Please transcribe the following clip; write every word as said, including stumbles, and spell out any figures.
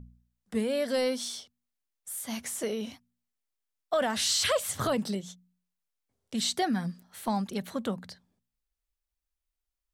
bärig, sexy oder scheißfreundlich. Die Stimme formt ihr Produkt.